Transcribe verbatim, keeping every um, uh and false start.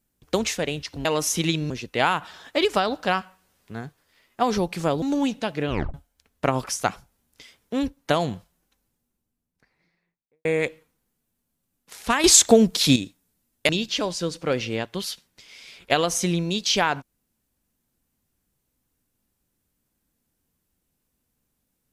tão diferente como ela se limita no G T A, ele vai lucrar, né? É um jogo que vai lucrar muita grana pra Rockstar. Então, é, faz com que ela limite aos seus projetos, ela se limite a